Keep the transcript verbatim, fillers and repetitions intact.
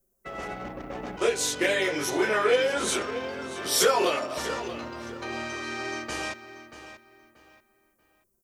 This game's winner is Zelda.